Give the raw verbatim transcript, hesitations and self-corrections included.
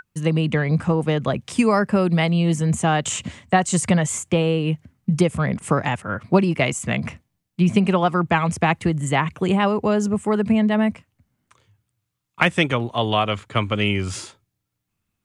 they made during COVID, like Q R code menus and such, that's just going to stay different forever. What do you guys think? Do you think it'll ever bounce back to exactly how it was before the pandemic? I think a, a lot of companies